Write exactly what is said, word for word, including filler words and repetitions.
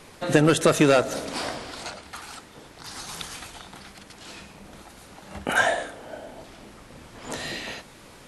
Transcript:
de nuestra ciudad.